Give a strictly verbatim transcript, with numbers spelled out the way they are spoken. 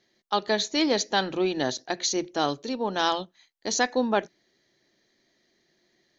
El castell està en ruïnes excepte el tribunal, que s'ha convertit